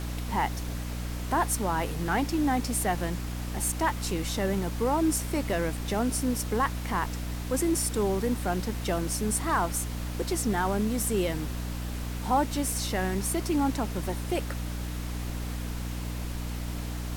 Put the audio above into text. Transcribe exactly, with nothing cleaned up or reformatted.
pet. That's why in nineteen ninety-seven, a statue showing a bronze figure of Johnson's black cat was installed in front of Johnson's house, which is now a museum. Hodge is shown sitting on top of a thick